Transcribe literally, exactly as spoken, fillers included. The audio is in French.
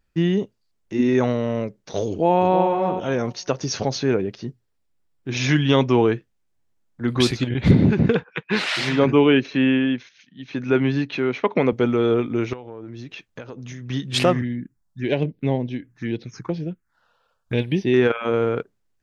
Et et en trois, allez, un petit artiste français, là, y a qui? Julien Doré, le C'est qui GOAT. lui? Julien Doré, il fait, il f- il fait de la musique, euh, je sais pas comment on appelle euh, le, genre de musique. R- du bi, Slam? du, du R, non, du, du, attends, c'est quoi, c'est ça? N B? C'est, euh,